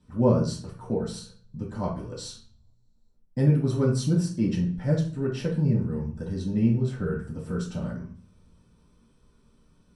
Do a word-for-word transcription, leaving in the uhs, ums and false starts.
was, of course, the Cobulus. And it was when Smith's agent passed through a checking-in room that his name was heard for the first time.